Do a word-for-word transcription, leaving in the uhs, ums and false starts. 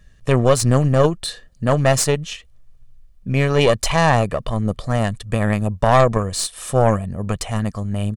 There was no note, no message, merely a tag upon the plant bearing a barbarous foreign or botanical name.